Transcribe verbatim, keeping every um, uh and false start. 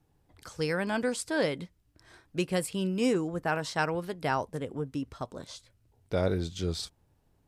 clear and understood, because he knew without a shadow of a doubt that it would be published. That is just